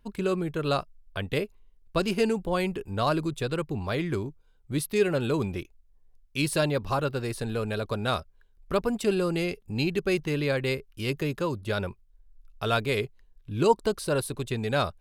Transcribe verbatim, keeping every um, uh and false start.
కిలోమీటర్ల అంటే పదిహేను పాయింట్ నాలుగు చదరపు మైళ్లు విస్తీర్ణంలో ఉంది, ఈశాన్య భారతదేశంలో నెలకొన్న ప్రపంచంలోనే నీటిపై తేలియాడే ఏకైక ఉద్యానం, అలాగే లోక్తక్ సరస్సుకు చెందిన